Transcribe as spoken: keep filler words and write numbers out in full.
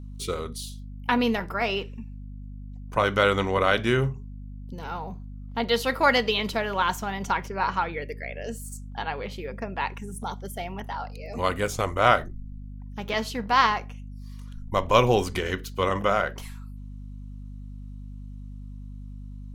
episodes. I mean, they're great. Probably better than what I do? No. I just recorded the intro to the last one and talked about how you're the greatest. And I wish you would come back because it's not the same without you. Well, I guess I'm back. I guess you're back. My butthole's gaped, but I'm back.